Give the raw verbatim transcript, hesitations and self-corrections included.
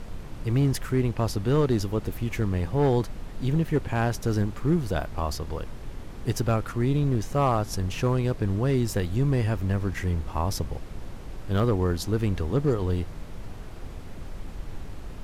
It means creating possibilities of what the future may hold, even if your past doesn't prove that possibly. It's about creating new thoughts and showing up in ways that you may have never dreamed possible. In other words, living deliberately